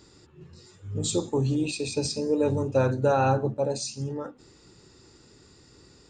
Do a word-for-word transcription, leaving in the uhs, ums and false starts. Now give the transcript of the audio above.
Um socorrista está sendo levantado da água para cima